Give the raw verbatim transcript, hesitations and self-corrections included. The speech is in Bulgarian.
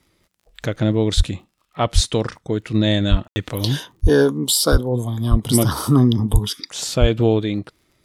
Как е на български? App Store, който не е на Apple. Е, сайдлоудване, нямам представа на български. Сайдлоудинг.